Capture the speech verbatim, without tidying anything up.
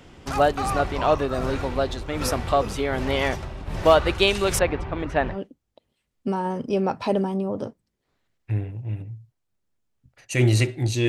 Legends, nothing other than League of Legends. Maybe some pubs here and there, but the game looks like it's coming to an end. 蛮也蛮拍的蛮牛的。嗯嗯，所以你是你是